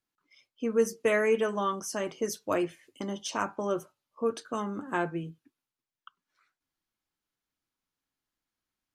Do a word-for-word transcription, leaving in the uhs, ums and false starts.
He was buried alongside his wife in a chapel of Hautecombe Abbey.